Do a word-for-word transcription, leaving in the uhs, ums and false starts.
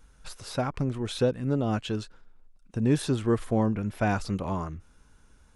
As the saplings were set in the notches, the nooses were formed and fastened on.